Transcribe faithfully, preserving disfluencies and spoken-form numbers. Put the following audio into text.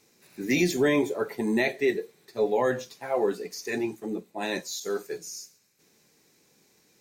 These rings are connected to large towers extending from the planet's surface.